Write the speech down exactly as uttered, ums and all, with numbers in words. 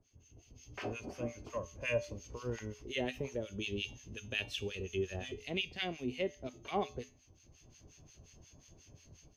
This thing start passing through. Yeah, I think that would be the, the best way to do that. Anytime we hit a bump, it